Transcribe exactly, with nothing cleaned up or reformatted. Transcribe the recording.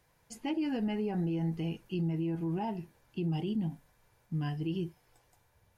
Ministerio de Medio Ambiente y Medio Rural y Marino, Madrid.